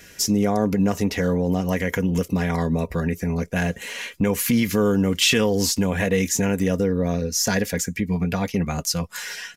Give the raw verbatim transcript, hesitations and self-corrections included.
in the arm, but nothing terrible. Not like I couldn't lift my arm up or anything like that. No fever, no chills, no headaches, none of the other uh, side effects that people have been talking about. So